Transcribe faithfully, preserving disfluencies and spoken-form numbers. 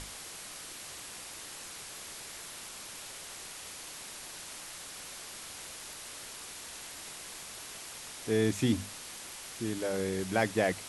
Eh, sí, sí, la de Blackjack.